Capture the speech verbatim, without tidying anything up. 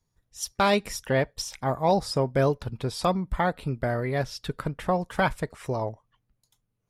Spike strips are also built into some parking barriers to control traffic flow.